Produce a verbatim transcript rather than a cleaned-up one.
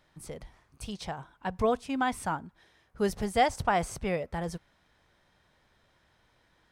answered, "Teacher, I brought you my son, who is possessed by a spirit that is